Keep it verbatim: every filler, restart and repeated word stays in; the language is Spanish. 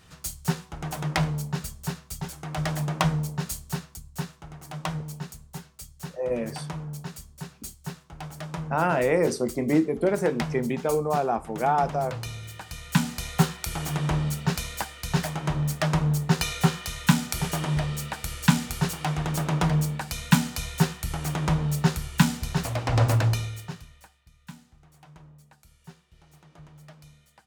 Eso. Ah, eso, el que invita, tú eres el que invita a uno a la fogata.